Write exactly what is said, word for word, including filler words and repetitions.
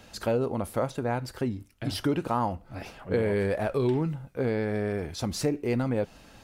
skrevet under første verdenskrig ja. i skyttegraven øh, af Owen, øh, som selv ender med at